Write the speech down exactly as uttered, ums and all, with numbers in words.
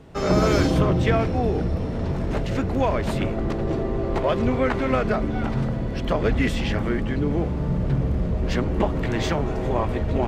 Euh, Santiago, tu fais quoi ici? Pas de nouvelles de la dame. Je t'aurais dit si j'avais eu du nouveau. J'aime pas que les gens me voient avec moi.